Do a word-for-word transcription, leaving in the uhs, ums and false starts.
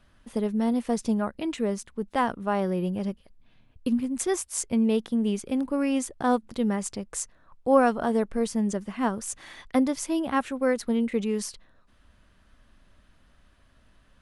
method of manifesting our interest without violating etiquette. It consists in making these inquiries of the domestics or of other persons of the house, and of saying afterwards when introduced,